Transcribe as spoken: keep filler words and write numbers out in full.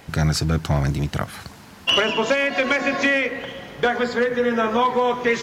КНСБ Пламен Димитров. През последните месеци бяхме свидетели на много тежки